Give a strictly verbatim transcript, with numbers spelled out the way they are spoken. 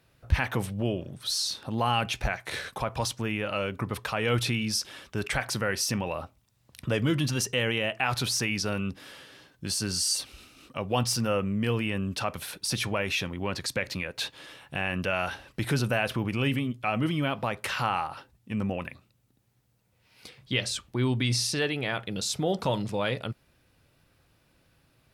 pack of wolves, a large pack, quite possibly a group of coyotes. The tracks are very similar. They've moved into this area out of season. This is a once-in-a-million type of situation. We weren't expecting it. And uh, because of that, we'll be leaving, uh, moving you out by car in the morning. Yes, we will be setting out in a small convoy.